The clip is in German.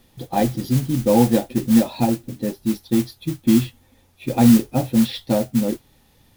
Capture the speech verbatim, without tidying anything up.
Heute sind die Bauwerke innerhalb des Distrikts typisch für eine Hafenstadt Neu